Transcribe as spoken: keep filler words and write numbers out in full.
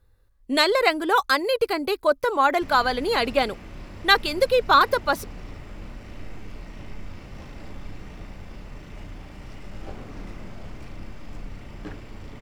నల్ల రంగులో అన్నిటికంటే కొత్త మోడల్ కావాలని అడిగాను. నాకెందుకీ పాత పసుపు